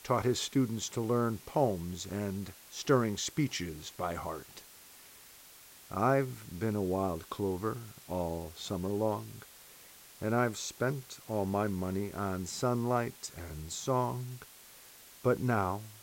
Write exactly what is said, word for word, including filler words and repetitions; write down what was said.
taught his students to learn poems and stirring speeches by heart. I've been a wild clover all summer long, and I've spent all my money on sunlight and song. But now